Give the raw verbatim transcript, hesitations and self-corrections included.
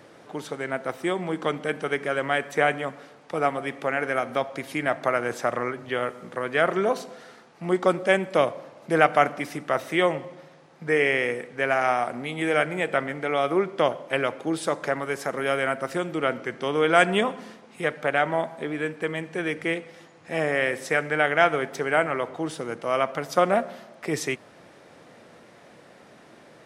curso de natación, muy contento de que además este año podamos disponer de las dos piscinas para desarrollarlos, muy contento de la participación de, de los niños y de las niñas y también de los adultos en los cursos que hemos desarrollado de natación durante todo el año y esperamos evidentemente de que eh, sean del agrado este verano los cursos de todas las personas que se